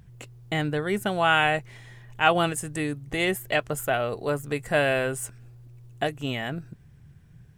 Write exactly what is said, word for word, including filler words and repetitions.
And the reason why I wanted to do this episode was because, again,